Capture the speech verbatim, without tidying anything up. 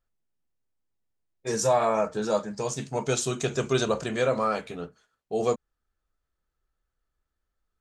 Exato, exato. Então, assim, para uma pessoa que quer ter, por exemplo, a primeira máquina, ou vai